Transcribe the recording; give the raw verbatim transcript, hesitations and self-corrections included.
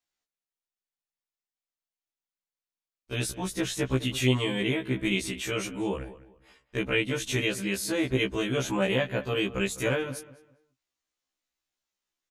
Ты спустишься по течению рек и пересечешь горы. Ты пройдешь через леса и переплывешь моря, которые простираются